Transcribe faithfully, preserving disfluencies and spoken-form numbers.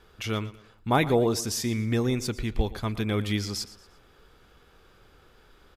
My goal is to see millions of people come to know Jesus